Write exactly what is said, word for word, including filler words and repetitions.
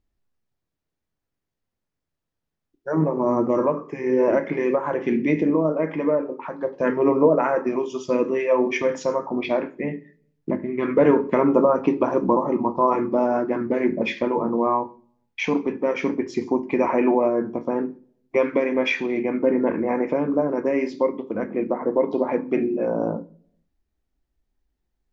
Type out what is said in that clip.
يلا، ما جربت اكل بحري في البيت، اللي هو الاكل بقى اللي الحاجه بتعمله، اللي هو العادي، رز صياديه وشويه سمك ومش عارف ايه. لكن جمبري والكلام ده بقى اكيد بحب اروح المطاعم بقى، جمبري باشكاله وانواعه. شوربه بقى، شوربه سي فود كده حلوه، انت فاهم. جمبري مشوي، جمبري مقلي، يعني فاهم. لا انا دايس برضو في الاكل البحري، برضو بحب